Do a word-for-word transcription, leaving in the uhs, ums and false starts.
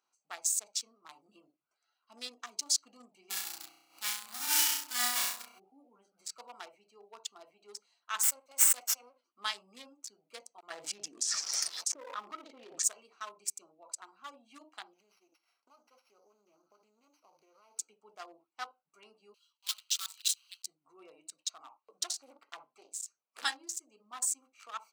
by searching my name. I mean, I just couldn't believe it. Who will discover my video, watch my videos, I started searching my name to get on my videos. So I'm going to show you exactly how this thing works and how you can use it. Not just your own name, but the name of the right people that will help bring you traffic to grow your YouTube channel. Just look at this. Can you see the massive traffic